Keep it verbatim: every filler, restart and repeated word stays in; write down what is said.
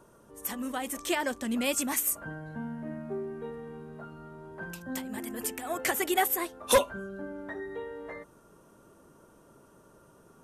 サムワイズ・キャロットに命じます。撤退までの時間を稼ぎなさい。はっ。